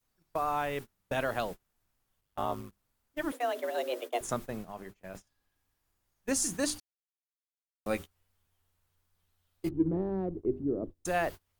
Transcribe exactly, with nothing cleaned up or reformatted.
by BetterHelp. Um, you ever feel like you really need to get something off your chest? This is this like if you're mad, if you're upset,